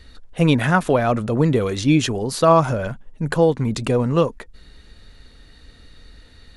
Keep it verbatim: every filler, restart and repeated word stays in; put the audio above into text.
hanging halfway out of the window as usual, saw her and called me to go and look.